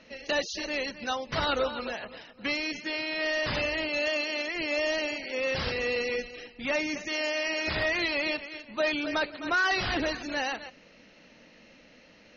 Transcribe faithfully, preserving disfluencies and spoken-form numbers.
تشردنا وضربنا بيزيد يا يزيد ظلمك ما يهزنا